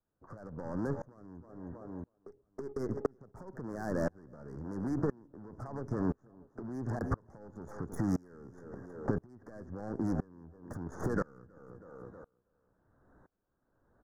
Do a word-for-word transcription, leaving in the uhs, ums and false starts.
Incredible. And this one, one it, it, it's a poke in the eye to everybody. I mean, we've been, Republicans, we've had proposals for two years that these guys won't even consider